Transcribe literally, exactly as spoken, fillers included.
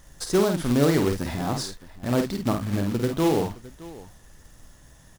Still unfamiliar with the house, and I did not remember the door.